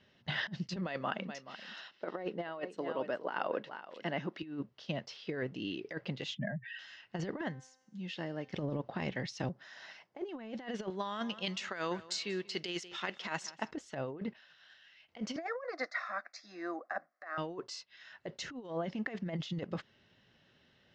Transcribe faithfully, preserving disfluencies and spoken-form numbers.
to my mind. my mind. But right now right it's a little, it's bit, loud, little bit loud. And I hope you can't hear the air conditioner as it runs. Usually I like it a little quieter. So anyway, that is a long intro to today's podcast episode. And today I wanted to talk to you about a tool. I think I've mentioned it before.